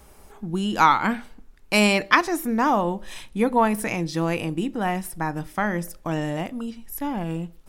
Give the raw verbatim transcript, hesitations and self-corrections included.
We are. And I just know you're going to enjoy and be blessed by the first, or let me say,